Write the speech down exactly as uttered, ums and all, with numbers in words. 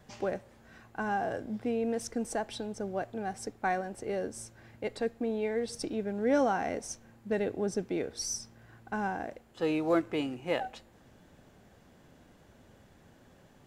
with uh, the misconceptions of what domestic violence is. It took me years to even realize that it was abuse. Uh, so you weren't being hit?